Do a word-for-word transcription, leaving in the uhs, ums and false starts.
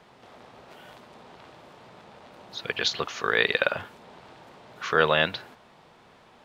So I just look for a uh, for a land.